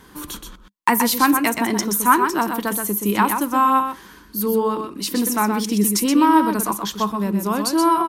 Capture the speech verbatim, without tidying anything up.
Also ich fand es erstmal interessant, dafür, dass es jetzt die erste war. So, ich finde, es war ein wichtiges Thema, über das auch gesprochen werden sollte.